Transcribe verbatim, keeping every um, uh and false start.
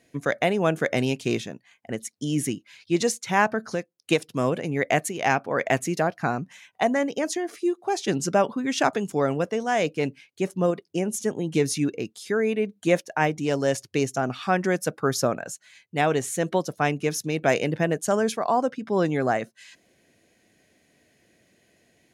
for anyone for any occasion. And it's easy. You just tap or click gift mode in your Etsy app or Etsy dot com, and then answer a few questions about who you're shopping for and what they like. And gift mode instantly gives you a curated gift idea list based on hundreds of personas. Now it is simple to find gifts made by independent sellers for all the people in your life.